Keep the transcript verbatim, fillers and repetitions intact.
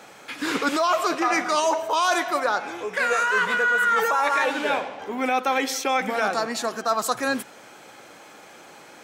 Nossa, o Gui ficou eufórico, viado. O Gui, o Gui não conseguiu falar ainda. O Gunel tava em choque, cara. Mano, eu tava em choque. Eu tava só querendo...